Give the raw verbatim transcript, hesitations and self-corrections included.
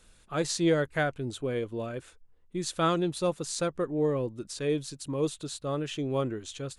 I see our captain's way of life. He's found himself a separate world that saves its most astonishing wonders just